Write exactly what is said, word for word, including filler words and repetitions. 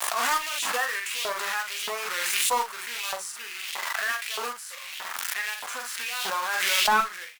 Oh, how much better it feel to have his neighbors who spoke of whom I speak, and at Galuzzo, and at Trusciano have your boundary.